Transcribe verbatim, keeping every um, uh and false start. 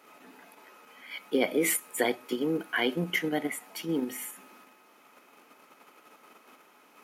Er ist seitdem Eigentümer des Teams.